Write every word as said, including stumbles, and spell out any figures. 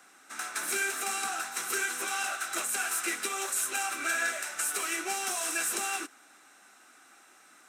Козацький дух з нами, стоїмо, не зламаємо.